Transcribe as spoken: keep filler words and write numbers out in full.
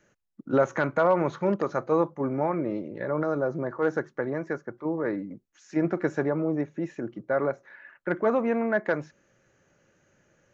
las cantábamos juntos a todo pulmón y era una de las mejores experiencias que tuve y siento que sería muy difícil quitarlas. Recuerdo bien una canción